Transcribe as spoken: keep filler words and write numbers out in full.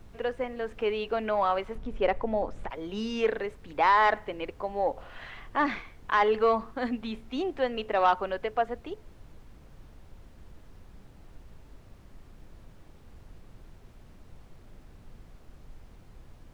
Otros en los que digo, no, a veces quisiera como salir, respirar, tener como ah, algo distinto en mi trabajo. ¿No te pasa a ti?